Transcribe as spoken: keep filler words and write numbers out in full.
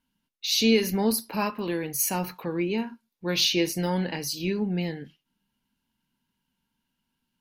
She is most popular in South Korea, where she is known as Yoo Min.